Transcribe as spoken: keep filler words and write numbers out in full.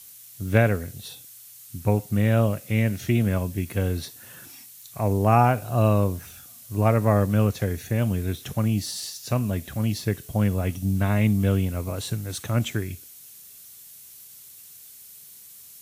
veterans, both male and female, because a lot of a lot of our military family, there's twenty something like twenty-six point nine million of us in this country.